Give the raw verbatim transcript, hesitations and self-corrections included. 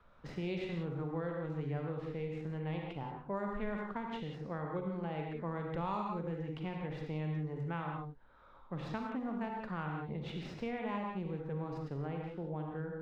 Association with a word with a yellow face and a nightcap, or a pair of crutches, or a wooden leg, or a dog with a decanter stand in his mouth, or something of that kind, and she stared at me with the most delightful wonder